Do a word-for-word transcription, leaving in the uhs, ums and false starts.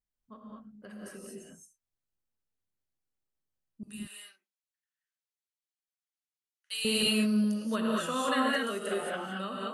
Oh, las posibilidades. Bien. Eh, bueno, yo ahora no estoy trabajando,